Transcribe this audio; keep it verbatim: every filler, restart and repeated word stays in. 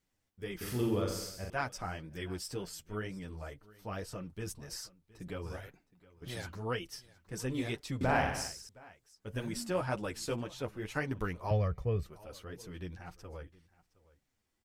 they flew us at that time. They would still spring and like fly us on business to go there, right. which yeah. is great because then you yeah. get two bags. But then we still had like so much stuff. We were trying to bring all our clothes with us, right? So we didn't have to like